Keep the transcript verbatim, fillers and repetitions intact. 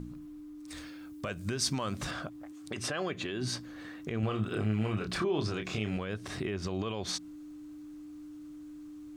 But this month, it's sandwiches, and one of the, and one of the tools that it came with is a little